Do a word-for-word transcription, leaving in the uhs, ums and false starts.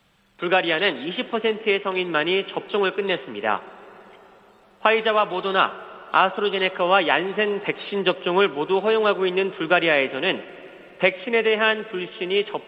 불가리아는 이십 퍼센트의 성인만이 접종을 끝냈습니다. 화이자와 모더나, 아스트라제네카와 얀센 백신 접종을 모두 허용하고 있는 불가리아에서는 백신에 대한 불신이 접